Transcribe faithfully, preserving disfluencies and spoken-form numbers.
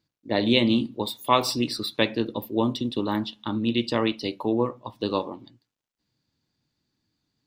Gallieni was falsely suspected of wanting to launch a military takeover of the government.